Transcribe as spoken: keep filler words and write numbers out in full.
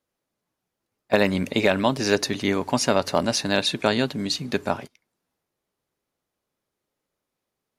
Elle anime également des ateliers au Conservatoire national supérieur de musique de Paris.